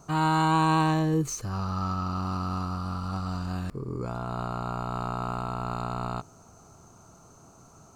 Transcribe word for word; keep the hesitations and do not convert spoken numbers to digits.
as I rise.